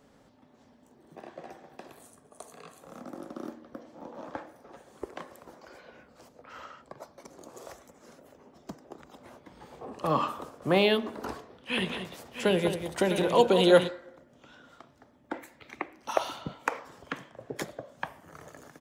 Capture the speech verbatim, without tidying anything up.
Oh, man. Trying to get, trying to get, trying to get it open here.